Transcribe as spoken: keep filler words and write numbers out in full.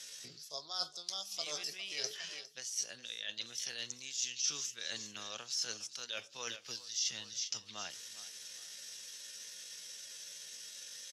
فما ما فرق كثير. بس انه يعني مثلا نيجي نشوف بانه راسل طلع بول بوزيشن، طب ماي